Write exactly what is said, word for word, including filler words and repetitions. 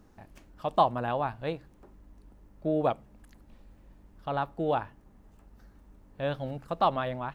เขาตอบมาแล้วว่าเฮ้ยกูแบบเขารับกูอ่ะเออของเขาตอบมายังวะ